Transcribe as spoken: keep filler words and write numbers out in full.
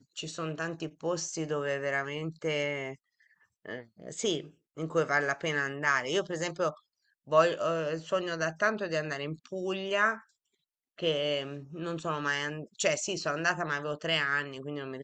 ci sono tanti posti dove veramente, eh, sì, in cui vale la pena andare. Io, per esempio, voglio, eh, sogno da tanto di andare in Puglia, che mm, non sono mai andata, cioè sì, sono andata, ma avevo tre anni, quindi non mi